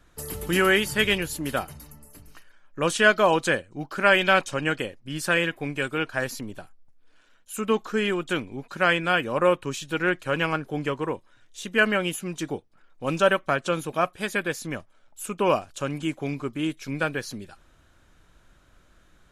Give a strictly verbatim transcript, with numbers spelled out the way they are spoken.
브이오에이 세계뉴스입니다. 러시아가 어제 우크라이나 전역에 미사일 공격을 가했습니다. 수도 크이우 등 우크라이나 여러 도시들을 겨냥한 공격으로 십여 명이 숨지고 원자력 발전소가 폐쇄됐으며 수도와 전기 공급이 중단됐습니다.